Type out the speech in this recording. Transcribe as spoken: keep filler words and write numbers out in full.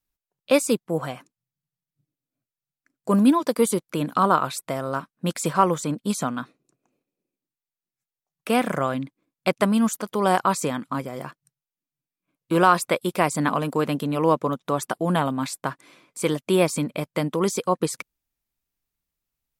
Esipuhe. Kun minulta kysyttiin ala-asteella, miksi halusin isona, kerroin, että minusta tulee asianajaja. Yläasteikäisenä olin kuitenkin jo luopunut tuosta unelmasta, sillä tiesin, etten tulisi opiskelemaan.